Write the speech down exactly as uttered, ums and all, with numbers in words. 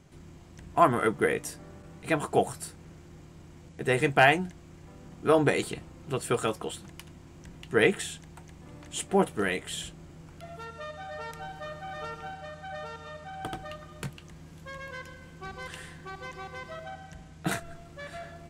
Armor upgrade. Ik heb hem gekocht. Het deed geen pijn. Wel een beetje. Omdat het veel geld kostte. Brakes. Sport brakes.